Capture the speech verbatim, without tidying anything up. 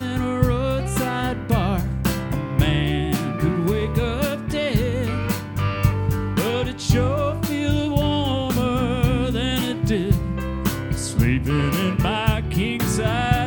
in a roadside bar, a man could wake up dead, but it sure feels warmer than it did sleeping in my king size